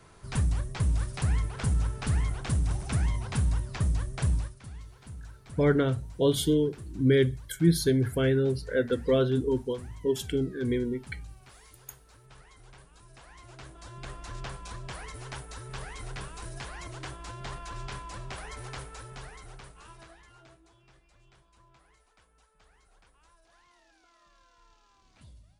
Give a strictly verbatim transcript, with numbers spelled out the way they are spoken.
Horner also made three semi-finals at the Brazil Open, Houston and Munich.